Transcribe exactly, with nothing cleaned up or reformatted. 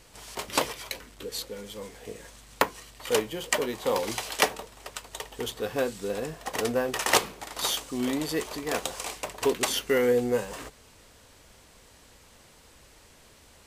this goes on here. So you just put it on, just the head there, and then squeeze it together. Put the screw in there.